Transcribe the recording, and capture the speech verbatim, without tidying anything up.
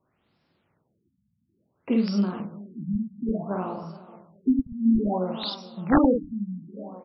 Ты знаешь, ты можешь.